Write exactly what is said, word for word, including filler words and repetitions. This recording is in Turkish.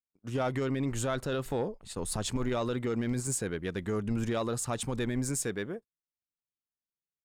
rüya görmenin güzel tarafı o. İşte o saçma rüyaları görmemizin sebebi ya da gördüğümüz rüyalara saçma dememizin sebebi